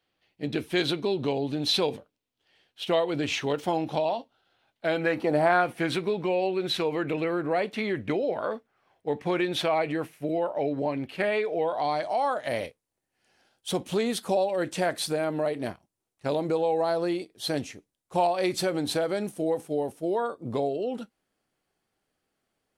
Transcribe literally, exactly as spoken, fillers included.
into physical gold and silver. Start with a short phone call, and they can have physical gold and silver delivered right to your door or put inside your four oh one k or I R A. So please call or text them right now. Tell them Bill O'Reilly sent you. Call eight seven seven, four four four, GOLD.